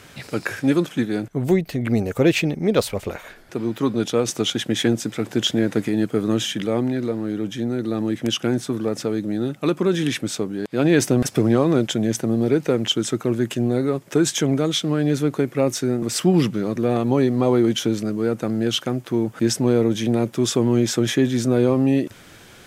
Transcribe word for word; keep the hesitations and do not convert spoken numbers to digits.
Tak, niewątpliwie. Wójt gminy Korycin Mirosław Lech. To był trudny czas, to sześć miesięcy praktycznie takiej niepewności dla mnie, dla mojej rodziny, dla moich mieszkańców, dla całej gminy, ale poradziliśmy sobie. Ja nie jestem spełniony, czy nie jestem emerytem, czy cokolwiek innego. To jest ciąg dalszy mojej niezwykłej pracy, służby a dla mojej małej ojczyzny, bo ja tam mieszkam, tu jest moja rodzina, tu są moi sąsiedzi, znajomi.